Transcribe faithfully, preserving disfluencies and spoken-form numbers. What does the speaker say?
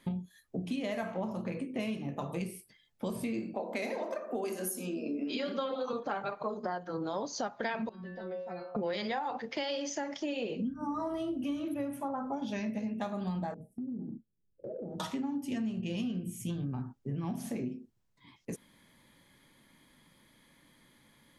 o que era a porta, o que é que tem, né? Talvez fosse qualquer outra coisa, assim. E o dono não estava acordado, não? Só para poder também falar com ele, ó, oh, o que é isso aqui? Não, ninguém veio falar com a gente, a gente estava no andar de cima. Acho que não tinha ninguém em cima, eu não sei.